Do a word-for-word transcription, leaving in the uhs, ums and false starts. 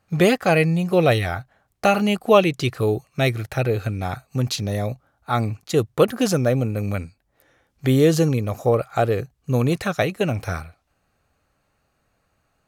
बे कारेन्टनि गलाया तारनि क्वालिटिखौ नायग्रोथारो होन्ना मोन्थिनायाव आं जोबोद गोजोन्नाय मोनदोंमोन। बेयो जोंनि नखर आरो न'नि थाखाय गोनांथार।